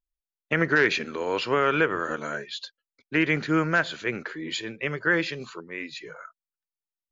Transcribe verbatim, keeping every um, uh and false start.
Immigration laws were liberalized, leading to a massive increase in immigration from Asia.